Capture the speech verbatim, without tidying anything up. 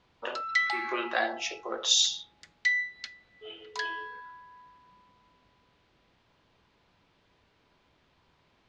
people than shepherds.